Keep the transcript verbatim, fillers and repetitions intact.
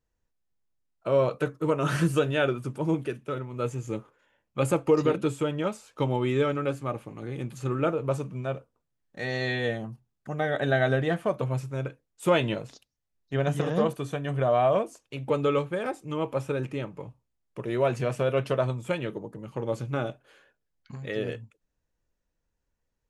Oh, te- bueno, soñar, supongo que todo el mundo hace eso. Vas a poder ver Sí. tus sueños como video en un smartphone, ¿ok? En tu celular vas a tener eh, una, en la galería de fotos vas a tener sueños. Y van a estar Ya. todos tus sueños grabados. Y cuando los veas, no va a pasar el tiempo. Porque igual, si vas a ver ocho horas de un sueño, como que mejor no haces nada. Ah, Eh, claro.